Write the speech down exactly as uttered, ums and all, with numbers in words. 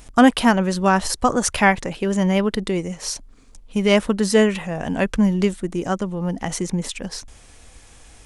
On account of his wife's spotless character, he was unable to do this. He therefore deserted her and openly lived with the other woman as his mistress.